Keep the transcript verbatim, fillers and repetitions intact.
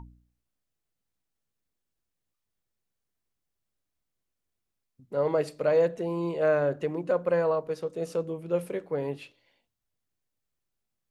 Não, mas praia tem, é, tem muita praia lá, o pessoal tem essa dúvida frequente.